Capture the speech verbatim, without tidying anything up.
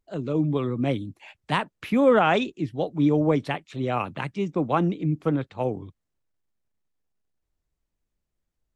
alone will remain. That pure I is what we always actually are. That is the one infinite whole.